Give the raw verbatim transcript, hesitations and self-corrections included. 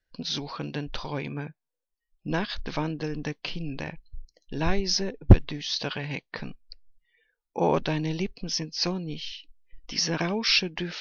suchenden Träume, nachtwandelnde Kinder, leise über düstere Hecken. Oh, deine Lippen sind sonnig, diese Rauschedüfte